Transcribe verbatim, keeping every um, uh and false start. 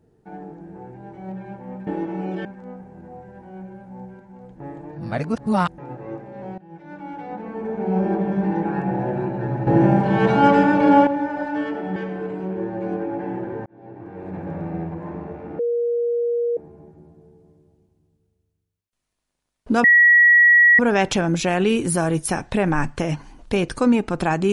Margua. Dobro večer vam želi Zorica Premate. Petkom je po tradiciji